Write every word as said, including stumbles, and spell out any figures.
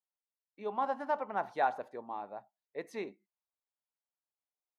η ομάδα δεν θα έπρεπε να βιάζεται αυτή η ομάδα. Έτσι.